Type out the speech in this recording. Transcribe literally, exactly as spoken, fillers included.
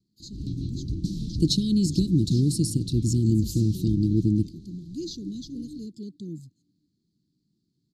The Chinese government are also set to examine fur farming within the...